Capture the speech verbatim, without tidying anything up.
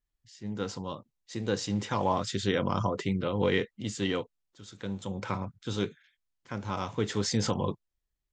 新的什么新的心跳啊，其实也蛮好听的，我也一直有就是跟踪他，就是看他会出新什么